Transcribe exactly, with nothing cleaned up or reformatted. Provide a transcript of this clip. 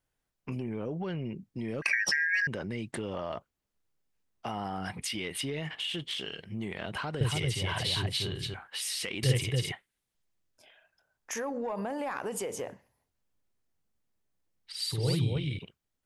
女儿问女儿的那个啊、呃姐姐是指女儿她的姐姐还是指谁的姐姐？指我们俩的姐姐。所以